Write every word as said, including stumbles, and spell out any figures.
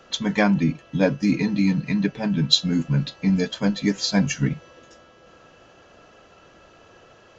Mahatma Gandhi led the Indian independence movement in the twentieth century.